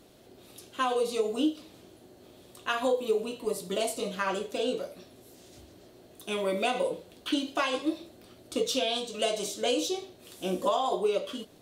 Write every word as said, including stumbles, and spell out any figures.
How was your week? I hope your week was blessed and highly favored. And remember, keep fighting to change legislation, and God will keep